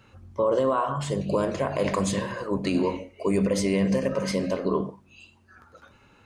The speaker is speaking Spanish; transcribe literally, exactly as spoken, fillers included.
Por debajo se encuentra el Consejo Ejecutivo, cuyo presidente representa al grupo.